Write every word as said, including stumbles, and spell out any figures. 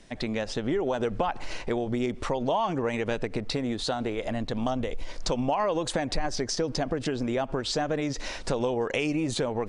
Expecting severe weather, but it will be a prolonged rain event that continues Sunday and into Monday. Tomorrow looks fantastic. Still temperatures in the upper seventies to lower eighties. So we're